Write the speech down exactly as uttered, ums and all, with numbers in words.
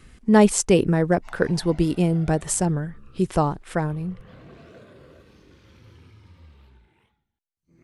Nice state my rep curtains will be in by the summer, he thought, frowning.